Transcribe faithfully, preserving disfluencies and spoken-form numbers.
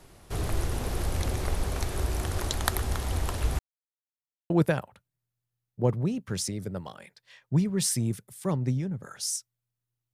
Without. What we perceive in the mind, we receive from the universe.